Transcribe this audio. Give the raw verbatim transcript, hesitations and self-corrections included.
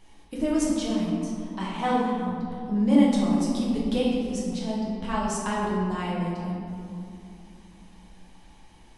If there was a giant, a hellhound, a minotaur to keep the gate of this enchanted palace, I would annihilate him.